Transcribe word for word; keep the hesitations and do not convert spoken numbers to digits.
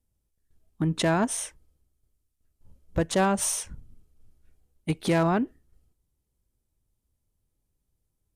उनचास, पचास, इक्यावन,